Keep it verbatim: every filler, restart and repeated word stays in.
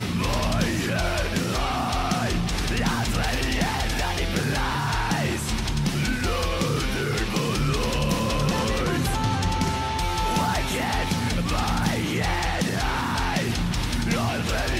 Why can't my head high?